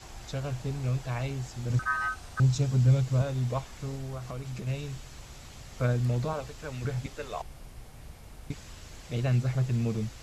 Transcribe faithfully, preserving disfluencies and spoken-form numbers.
تشغل فيلم لو انت عايز، انت شايف قدامك بقى البحر وحواليك جناين. فالموضوع على فكره مريح جدا للعقل، بعيد عن زحمه المدن.